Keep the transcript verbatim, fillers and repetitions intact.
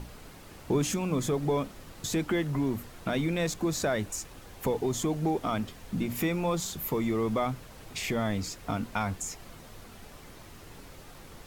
Osun-Osogbo Sacred Grove na UNESCO site for Osogbo and dey famous for Yoruba shrines and art.